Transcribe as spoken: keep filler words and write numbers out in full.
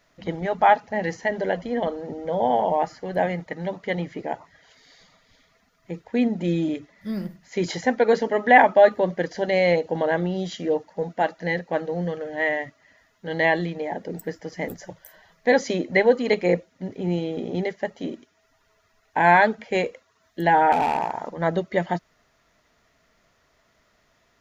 che il mio partner, essendo latino, no, assolutamente non pianifica. E quindi Mm. sì, c'è sempre questo problema poi con persone come amici o con partner quando uno non è, non è allineato in questo senso. Però sì, devo dire che in, in effetti ha anche la- una doppia faccia.